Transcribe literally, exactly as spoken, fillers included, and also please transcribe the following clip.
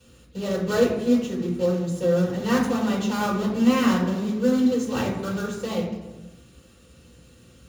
He had a bright future before him, sir, and that's why my child went mad when he ruined his life for her sake.